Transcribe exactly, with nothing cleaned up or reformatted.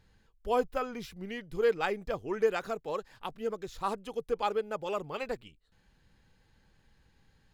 পঁয়তাল্লিশ মিনিট ধরে লাইনটা হোল্ডে রাখার পর আপনি আমাকে সাহায্য করতে পারবেন না বলার মানেটা কী?